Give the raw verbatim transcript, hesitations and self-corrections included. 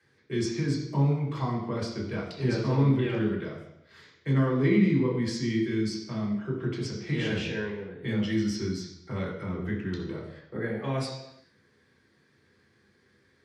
is his own conquest of death, his yeah, own victory yeah. over death. In Our Lady, what we see is um, her participation yeah, sharing of it, yeah. in Jesus's uh, uh, victory over death. Okay, awesome.